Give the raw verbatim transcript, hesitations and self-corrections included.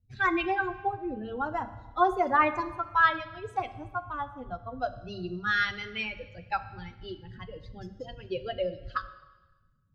ค่ะนี่ก็ยังพูดอยู่เลยว่าแบบเออเสียดายจังสปายังไม่เสร็จถ้าสปาเสร็จเราต้องแบบดีมากแน่ๆเดี๋ยวจะกลับมาอีกนะคะเดี๋ยวชวนเพื่อนมาเยอะกว่าเดิมค่ะ